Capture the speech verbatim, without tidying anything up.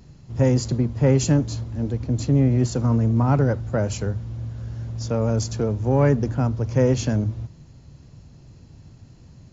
pays to be patient and to continue use of only moderate pressure so as to avoid the complication